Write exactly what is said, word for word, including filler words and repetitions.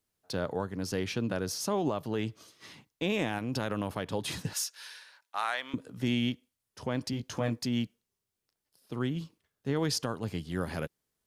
uh, organization that is so lovely. And I don't know if I told you this, I'm the twenty twenty-three. They always start like a year ahead of